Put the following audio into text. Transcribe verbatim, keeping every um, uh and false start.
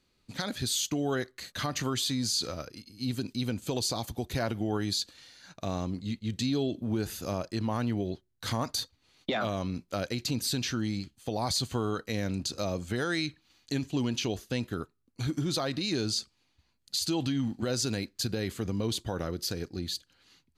kind of historic controversies, uh, even even philosophical categories. Um, you, you deal with uh, Immanuel Kant, yeah. um, uh, eighteenth century philosopher and uh, very influential thinker, wh- whose ideas still do resonate today for the most part, I would say at least.